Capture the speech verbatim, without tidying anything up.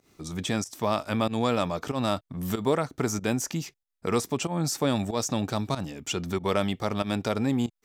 zwycięstwa Emmanuela Macrona w wyborach prezydenckich rozpocząłem swoją własną kampanię przed wyborami parlamentarnymi